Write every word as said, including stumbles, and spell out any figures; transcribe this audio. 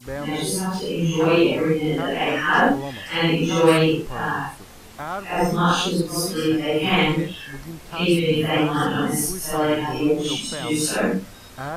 Just have to enjoy everything that they have and enjoy uh, as much as possibly they can, even if they might not necessarily have the option to do so.